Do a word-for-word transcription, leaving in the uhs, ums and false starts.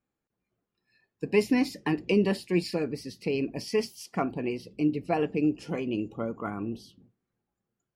The Business and Industry Services team assists companies in developing training programs.